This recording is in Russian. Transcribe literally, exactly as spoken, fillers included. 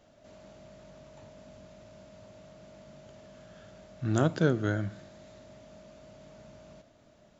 на тв